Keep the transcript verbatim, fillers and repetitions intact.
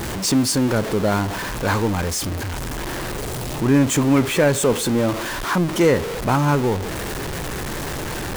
짐승 같도다 라고 말했습니다. 우리는 죽음을 피할 수 없으며 함께 망하고